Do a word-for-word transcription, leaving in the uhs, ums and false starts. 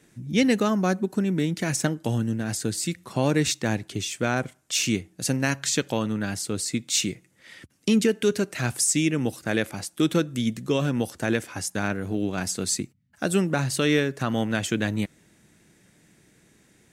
یه نگاه هم باید بکنیم به این که اصلا قانون اساسی کارش در کشور چیه، اصلا نقش قانون اساسی چیه. اینجا دو تا تفسیر مختلف هست، دو تا دیدگاه مختلف هست در حقوق اساسی، از اون بحثای تمام نشدنی.